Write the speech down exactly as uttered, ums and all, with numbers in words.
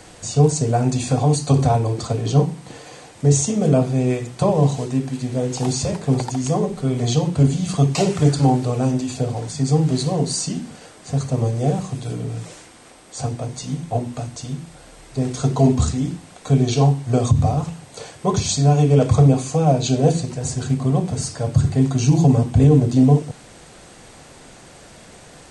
C'est l'indifférence totale entre les gens. Mais Simmel avait tort au début du vingtième siècle en se disant que les gens peuvent vivre complètement dans l'indifférence. Ils ont besoin aussi, d'une certaine manière, de sympathie, empathie, d'être compris, que les gens leur parlent. Moi, quand je suis arrivé la première fois à Genève, c'était assez rigolo parce qu'après quelques jours, on m'appelait, on me dit «